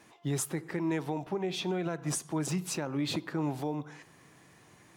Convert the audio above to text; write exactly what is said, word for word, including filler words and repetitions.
este când ne vom pune și noi la dispoziția Lui și când vom